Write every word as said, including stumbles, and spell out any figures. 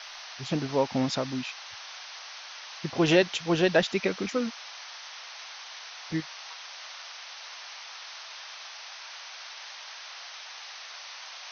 Je viens de voir comment ça bouge. Tu projettes, tu projettes d'acheter quelque chose? Tu-